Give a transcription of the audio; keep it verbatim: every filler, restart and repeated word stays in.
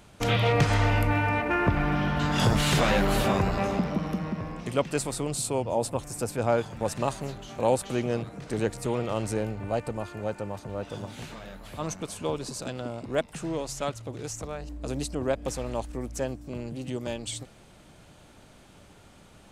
Ich glaube, das, was uns so ausmacht, ist, dass wir halt was machen, rausbringen, die Reaktionen ansehen, weitermachen, weitermachen, weitermachen. Unsplit Flow, das ist eine Rap-Crew aus Salzburg, Österreich. Also nicht nur Rapper, sondern auch Produzenten, Videomenschen.